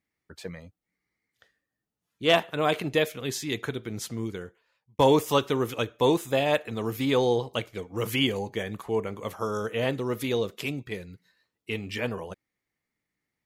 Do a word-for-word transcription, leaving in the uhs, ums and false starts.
to me. Yeah, I know. I can definitely see it could have been smoother. Both like the like both that and the reveal, like the reveal again, quote unquote, of her, and the reveal of Kingpin in general. Like,